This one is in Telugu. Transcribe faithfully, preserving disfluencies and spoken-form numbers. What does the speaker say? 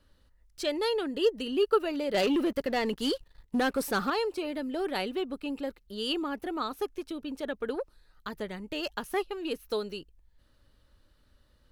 చెన్నై నుండి ఢిల్లీకు వెళ్ళే రైలు వెతకడానికి నాకు సహాయం చేయడంలో రైల్వే బుకింగ్ క్లర్క్ ఏ మాత్రం ఆసక్తి చూపించనప్పుడు అతడంటే అసహ్యం వేస్తోంది.